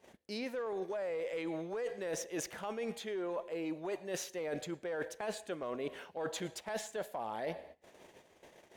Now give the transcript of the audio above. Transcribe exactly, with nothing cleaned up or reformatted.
Either way, a witness is coming to a witness stand to bear testimony or to testify